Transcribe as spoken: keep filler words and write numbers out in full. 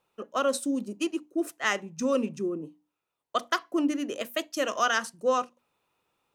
orasuuji ɗiɗi kufɗaaɗi jooni jooni, o takkonndiri ɗi e feccere oras gooto.